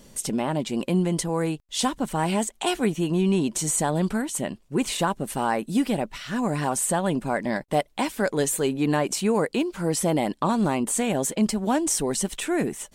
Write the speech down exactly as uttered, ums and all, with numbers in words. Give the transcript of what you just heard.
to managing inventory, Shopify has everything you need to sell in person. With Shopify, you get a powerhouse selling partner that effortlessly unites your in-person and online sales into one source of truth.